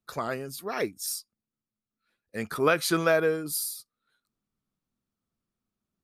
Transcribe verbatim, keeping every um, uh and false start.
clients' rights. And collection letters,